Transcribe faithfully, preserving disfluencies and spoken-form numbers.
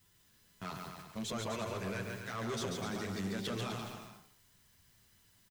啊，咁所以可能我哋咧教會嘅崇拜正正一進行。